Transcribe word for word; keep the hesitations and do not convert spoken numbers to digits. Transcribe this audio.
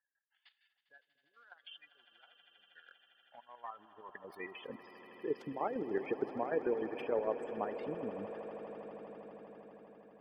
that we're actually the revenue on a lot of these organizations. It's my leadership, it's my ability to show up for my team